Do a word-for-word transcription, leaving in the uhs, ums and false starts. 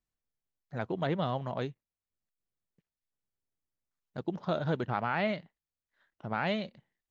Là cũng mấy mà ông nội. Là cũng hơi hơi bị thoải mái ấy. Thoải mái ấy.